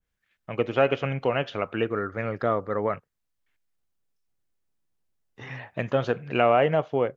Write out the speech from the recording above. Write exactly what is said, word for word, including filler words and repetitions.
Aunque tú sabes que son inconexas las películas, al fin y al cabo, pero bueno. Entonces, la vaina fue